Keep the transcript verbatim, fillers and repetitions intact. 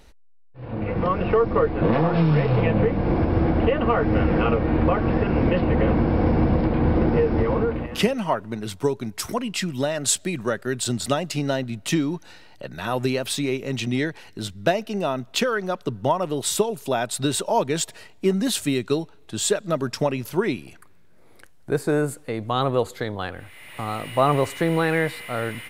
On the short course this morning, racing entry, Ken Hardman out of Clarkston, Michigan, is the owner. Ken Hardman has broken twenty-two land speed records since nineteen ninety-two, and now the F C A engineer is banking on tearing up the Bonneville Salt Flats this August in this vehicle to set number twenty-three. This is a Bonneville Streamliner. Uh, Bonneville Streamliners are